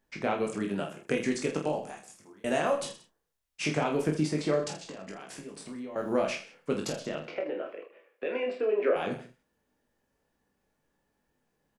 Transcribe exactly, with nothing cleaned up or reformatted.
Chicago three to nothing. Patriots get the ball back. Three and out. Chicago fifty-six-yard touchdown drive. Fields three-yard rush for the touchdown. ten to nothing. Then the ensuing drive.